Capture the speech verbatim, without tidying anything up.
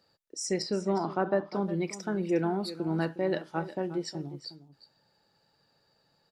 C'est ce vent rabattant d'une extrême violence que l'on appelle rafale descendante.